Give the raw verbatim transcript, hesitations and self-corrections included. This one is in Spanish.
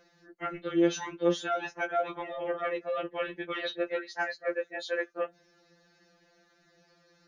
Antonio Santos se ha destacado como organizador político y especialista en estrategias electorales.